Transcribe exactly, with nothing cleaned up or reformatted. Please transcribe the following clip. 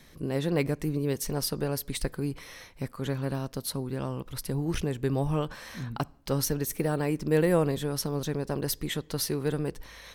ne, že negativní věci na sobě, ale spíš takový, jako že hledá to, co udělal prostě hůř, než by mohl. Mm. A toho se vždycky dá najít miliony, že jo, samozřejmě tam jde spíš o to si uvědomit,